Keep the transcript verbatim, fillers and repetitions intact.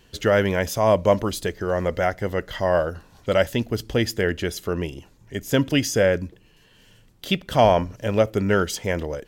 was driving, I saw a bumper sticker on the back of a car that I think was placed there just for me. It simply said, "Keep calm and let the nurse handle it."